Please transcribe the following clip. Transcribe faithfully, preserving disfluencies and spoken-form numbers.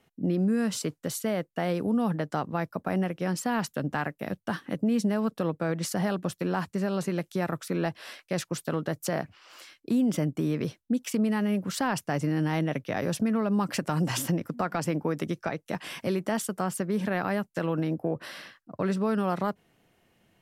niin myös sitten se, että ei unohdeta vaikkapa energian säästön tärkeyttä. Että niissä neuvottelupöydissä helposti lähti sellaisille kierroksille keskustelut, että se insentiivi, miksi minä niin kuin säästäisin enää energiaa, jos minulle maksetaan tässä niin kuin takaisin kuitenkin kaikkea. Eli tässä taas se vihreä ajattelu niin kuin olisi voinut olla rat-